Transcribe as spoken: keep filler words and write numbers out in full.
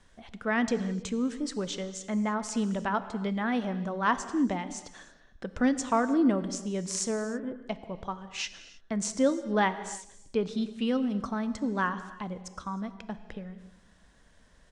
had granted him two of his wishes and now seemed about to deny him the last and best, the prince hardly noticed the absurd equipage, and still less did he feel inclined to laugh at its comic appearance.